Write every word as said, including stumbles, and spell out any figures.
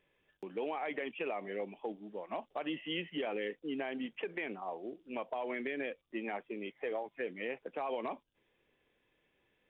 လုံးဝအဲ့တိုင်းဖြစ်လာမယ်တော့မဟုတ်ဘူးပေါ့နော်ပါတီ C E C ကလည်းညှိနှိုင်းပြီးဖြစ်တဲ့နာကိုဥပမာပါဝင်တဲ့ပညာရှင်တွေထည့်ကောင်းထည့်မယ်တခြားပေါ့နော်